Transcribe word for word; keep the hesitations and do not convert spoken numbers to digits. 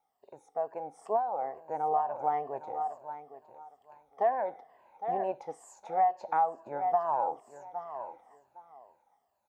is spoken slower than a lot of languages. Third, you need to stretch out your vowels.